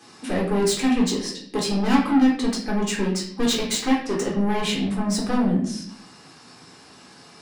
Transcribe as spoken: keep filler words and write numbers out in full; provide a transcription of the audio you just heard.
A great strategist, but he now conducted a retreat which extracted admiration from his opponents.